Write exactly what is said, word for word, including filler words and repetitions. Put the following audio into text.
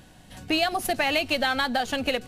PM उससे पहले केदारनाथ दर्शन के लिए